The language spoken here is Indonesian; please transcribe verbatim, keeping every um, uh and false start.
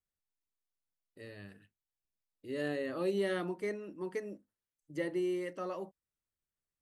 Ya, ya, ya. Oh iya, mungkin mungkin jadi tolak ukur